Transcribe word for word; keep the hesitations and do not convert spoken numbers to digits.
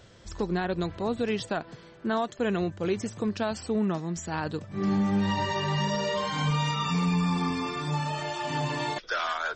Narodnog pozorišta na otvorenom u policijskom času u Novom Sadu. Da